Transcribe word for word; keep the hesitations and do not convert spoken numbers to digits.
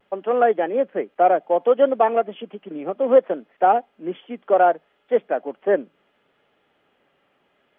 মন্ত্রণালয় জানিয়েছে তারা কতজন বাংলাদেশি থেকে নিহত হয়েছেন তা নিশ্চিত করার চেষ্টা করছেন।